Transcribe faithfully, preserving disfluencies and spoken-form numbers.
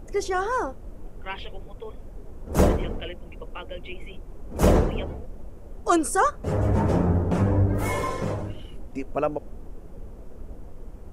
ka siya ha? Crash akong motor. Hindi ang kalit mong ipapagal, J C. Kuya mo. Unsa? Di pala ma...